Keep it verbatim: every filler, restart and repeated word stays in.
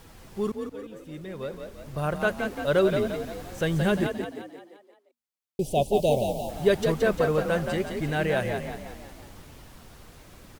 पूर्वेकडील सीमेवर भारतातील अरवली, सह्याद्री, सापुतारा या छोट्या पर्वतांचे किनारे आहेत.